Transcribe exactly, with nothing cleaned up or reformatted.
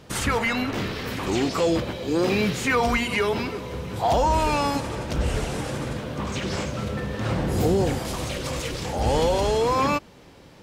小兵如果红酒一饮，好，哦，哦。